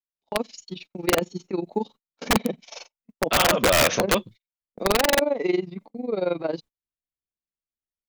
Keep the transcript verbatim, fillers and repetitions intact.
prof si je pouvais assister aux cours. Ah bah sympa. Ouais, ouais, et du coup, euh, bah,